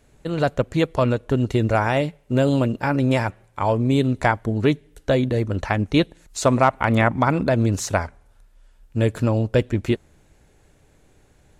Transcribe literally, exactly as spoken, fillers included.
លទ្ធភាពផលិតទុនធានរ៉ែនឹងមិនអនុញ្ញាតឲ្យមានការពង្រីកផ្ទៃដីបន្ថែមទៀតសម្រាប់អាជ្ញាប័ណ្ណដែលមានស្រាប់នៅក្នុងកិច្ចពិភាក្សា